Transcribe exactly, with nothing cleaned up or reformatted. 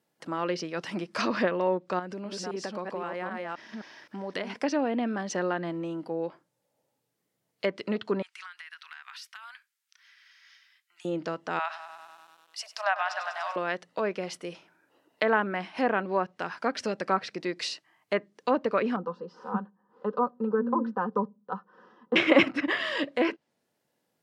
Mä olisin jotenkin kauhean loukkaantunut siitä koko ajan. Ja, mutta ehkä se on enemmän sellainen, niin kuin, että nyt kun niitä tilanteita tulee vastaan, niin tota, sitten tulee vaan sellainen olo, että oikeasti elämme Herran vuotta kaksituhattakaksikymmentäyksi. Että ootteko ihan tosissaan? Että on, niin kuin, että onko tämä totta? et, et,